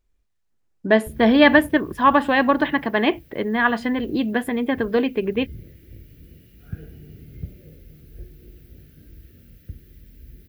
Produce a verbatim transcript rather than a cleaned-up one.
بس هي بس صعبة شوية برضو احنا كبنات، ان علشان الايد بس ان انت هتفضلي تجدفي.